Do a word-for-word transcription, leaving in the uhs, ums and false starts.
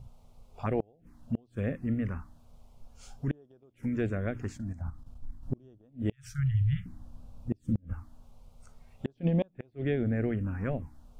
바로 모세입니다. 우리에게도 중재자가 계십니다. 우리에겐 예수님이 있습니다. 예수님의 대속의 은혜로 인하여